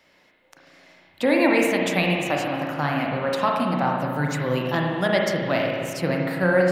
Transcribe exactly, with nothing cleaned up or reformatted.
During a recent training session with a client, we were talking about the virtually unlimited ways to encourage